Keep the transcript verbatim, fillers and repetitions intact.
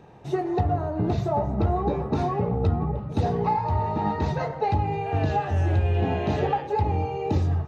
Should never look so blue, blue. Should everything I see in my dreams